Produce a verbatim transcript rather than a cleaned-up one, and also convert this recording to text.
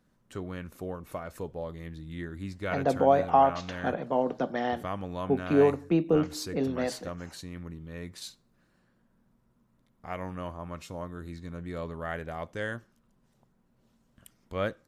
to win four and five football games a year. He's got and to turn it around there. And the boy asked her about the man if I'm alumni, who cured people's I'm sick illnesses. To my stomach seeing what he makes. I don't know how much longer he's going to be able to ride it out there. But